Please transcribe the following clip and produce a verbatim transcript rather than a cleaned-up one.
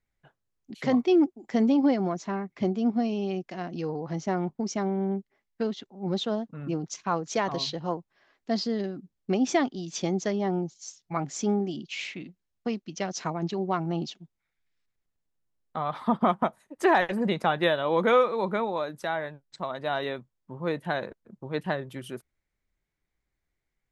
是吗？肯定肯定会有摩擦，肯定会呃有很像互相，就是我们说嗯，有吵架的好，时候，但是没像以前这样往心里去，会比较吵完就忘那种。啊，哈哈哈，这还是挺常见的。我跟我跟我家人吵完架也不会太不会太就是